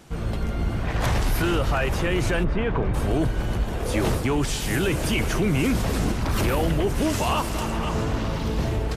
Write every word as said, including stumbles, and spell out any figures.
四海千山皆拱伏，九幽十类尽出名，妖魔伏法。